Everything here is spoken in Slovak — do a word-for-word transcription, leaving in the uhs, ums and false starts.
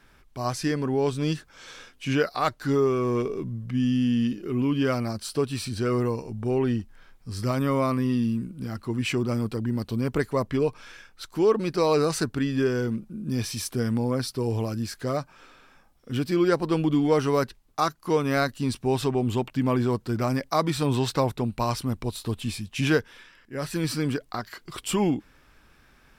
pásiem rôznych. Čiže ak by ľudia nad stotisíc eur boli zdaňovaní nejakou vyššou daňou, tak by ma to neprekvapilo. Skôr mi to ale zase príde nesystémové z toho hľadiska, že tí ľudia potom budú uvažovať, ako nejakým spôsobom zoptimalizovať tie dane, aby som zostal v tom pásme pod sto tisíc. Čiže ja si myslím, že ak chcú